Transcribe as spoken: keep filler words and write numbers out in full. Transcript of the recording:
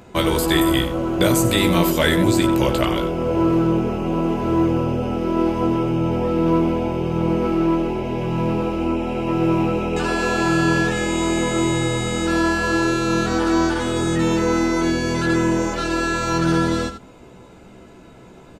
Los punkt de, das gamerfreie Musikportal.